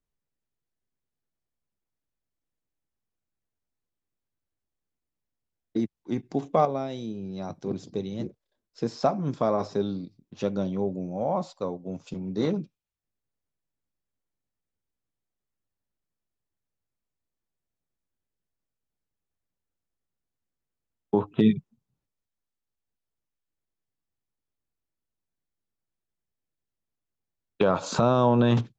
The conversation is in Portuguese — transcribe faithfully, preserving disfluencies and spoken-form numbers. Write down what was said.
E, e por falar em ator experiente, você sabe me falar se ele já ganhou algum Oscar, algum filme dele? Porque, de ação, né?